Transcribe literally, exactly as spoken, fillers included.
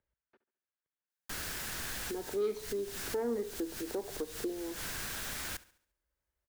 Матвеевский полностью цветок пустыни.